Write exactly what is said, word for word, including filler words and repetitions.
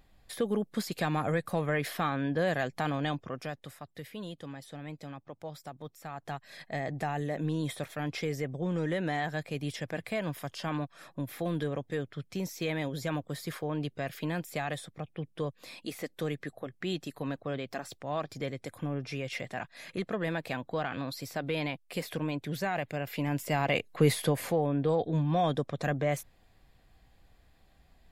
Questo gruppo si chiama Recovery Fund, in realtà non è un progetto fatto e finito, ma è solamente una proposta abbozzata eh, dal ministro francese Bruno Le Maire, che dice: perché non facciamo un fondo europeo tutti insieme e usiamo questi fondi per finanziare soprattutto i settori più colpiti, come quello dei trasporti, delle tecnologie, eccetera. Il problema è che ancora non si sa bene che strumenti usare per finanziare questo fondo. Un modo potrebbe essere